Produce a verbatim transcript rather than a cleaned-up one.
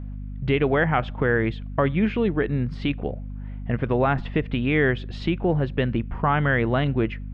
Data warehouse queries are usually written in S Q L, and for the last fifty years, S Q L has been the primary language